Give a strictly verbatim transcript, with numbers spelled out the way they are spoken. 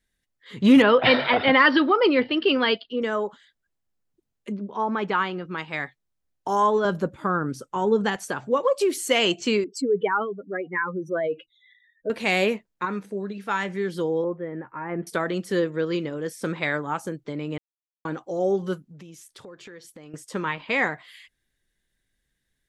You know, and, and, and as a woman, you're thinking like, you know, all my dyeing of my hair, all of the perms, all of that stuff. What would you say to, to a gal right now who's like, okay, I'm forty-five years old and I'm starting to really notice some hair loss and thinning and on all the, these torturous things to my hair.